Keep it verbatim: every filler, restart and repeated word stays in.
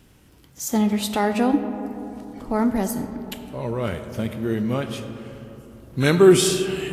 Senator Stargel, quorum present. All right, thank you very much. Members,